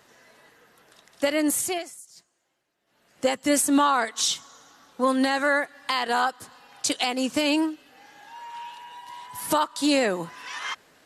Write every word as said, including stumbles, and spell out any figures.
that insist that this march will never add up to anything, fuck you.